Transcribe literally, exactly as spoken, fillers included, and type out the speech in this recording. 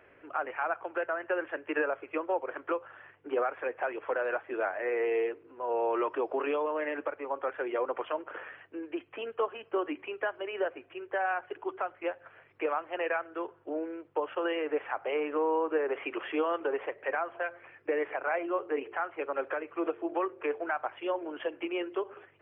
alejadas completamente del sentir de la afición, como por ejemplo llevarse el estadio fuera de la ciudad, eh, o lo que ocurrió en el partido contra el Sevilla. Bueno, pues son distintos hitos, distintas medidas, distintas circunstancias que van generando un pozo de desapego, de desilusión, de desesperanza, de desarraigo, de distancia con el Cádiz Club de Fútbol, que es una pasión, un sentimiento